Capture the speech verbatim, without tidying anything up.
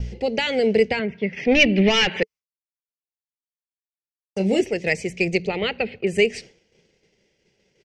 По данным британских СМИ, двадцать выслать российских дипломатов из-за их